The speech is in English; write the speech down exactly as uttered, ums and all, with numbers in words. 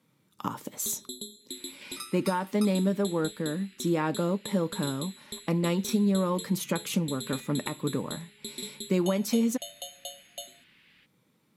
office. They got the name of the worker, Diego Pilco, a nineteen-year-old construction worker from Ecuador. They went to his